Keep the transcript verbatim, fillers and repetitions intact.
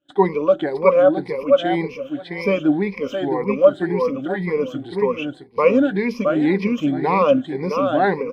going to look at what happens if we change, if we change, say, the weakness score, the one producing three units of distortion. By introducing the agent P nine in this environment,